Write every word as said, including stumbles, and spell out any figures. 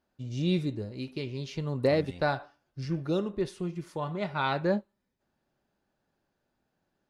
de dívida e que a gente não deve estar tá julgando pessoas de forma errada